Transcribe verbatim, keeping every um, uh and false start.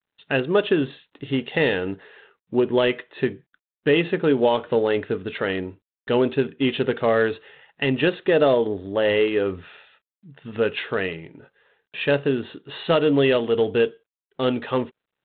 as much as he can, would like to basically walk the length of the train, go into each of the cars, and just get a lay of the train. Sheth is suddenly a little bit uncomfortable